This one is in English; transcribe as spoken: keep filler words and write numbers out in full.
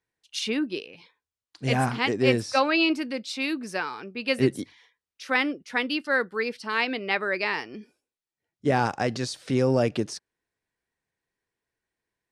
chuggy. Yeah, it's, it it's is. going into the chug zone because it's it, trend trendy for a brief time and never again. Yeah, I just feel like it's